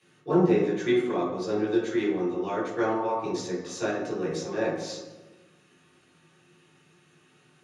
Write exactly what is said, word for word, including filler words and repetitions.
One day the tree frog was under the tree when the large brown walking stick decided to lay some eggs.